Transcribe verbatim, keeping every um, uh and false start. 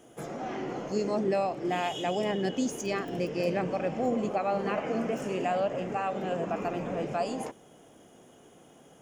Tuvimos lo, la, la buena noticia de que el Banco República va a donar un desfibrilador en cada uno de los departamentos del país.